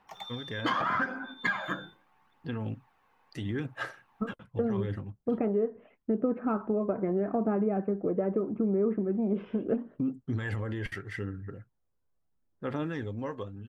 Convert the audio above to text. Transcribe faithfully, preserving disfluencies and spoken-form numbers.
有一点那种底蕴，我不知道为嗯，什么。我感觉那都差不多吧，感觉澳大利亚这个国家就就没有什么历史。嗯，没什么历史，是是是。但是它那个墨尔本